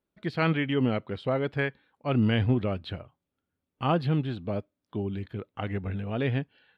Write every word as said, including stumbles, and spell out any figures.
किसान रेडियो में आपका स्वागत है और मैं हूं राज झा। आज हम जिस बात को लेकर आगे बढ़ने वाले हैं